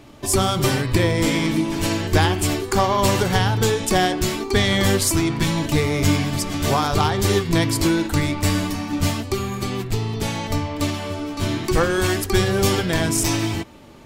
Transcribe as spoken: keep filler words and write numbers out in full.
Summer day, that's called their habitat. Bears sleep in caves while I live next to a creek. Birds build a nest